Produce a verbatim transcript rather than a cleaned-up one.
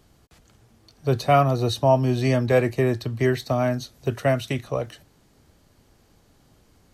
The town has a small museum dedicated to beer steins, the Tramsky collection.